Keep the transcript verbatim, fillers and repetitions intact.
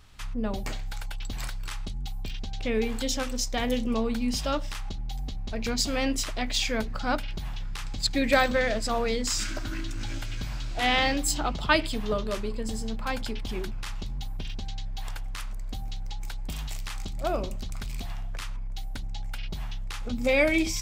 No. Okay, we just have the standard M O U stuff. Adjustment, extra cup, screwdriver as always, and a PyCube logo because this is a PyCube cube. Oh. Very